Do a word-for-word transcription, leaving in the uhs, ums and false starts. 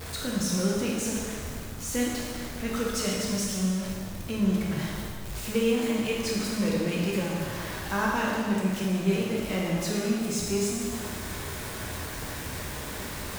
Skønnes meddelelse. Sendt med krypteringsmaskinen Enigma. Flere end et tusind matematikere arbejder med den geniale Alan Turing i spidsen